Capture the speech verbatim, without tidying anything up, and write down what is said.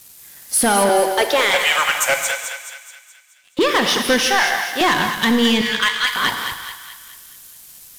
So, again... Have you ever been tempted? Yeah, for sure. Yeah, I mean, I... I, I